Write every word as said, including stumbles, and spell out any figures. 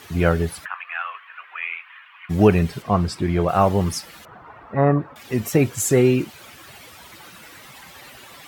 the artists coming out in a way wouldn't on the studio albums. And it's safe to say